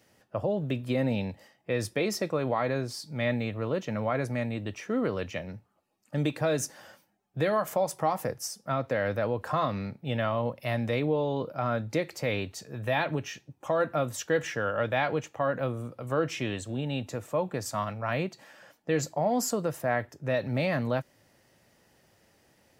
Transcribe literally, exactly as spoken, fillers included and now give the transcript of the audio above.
The whole beginning is basically, why does man need religion, and why does man need the true religion? And because there are false prophets out there that will come, you know, and they will uh, dictate that which part of Scripture or that which part of virtues we need to focus on, right? There's also the fact that man left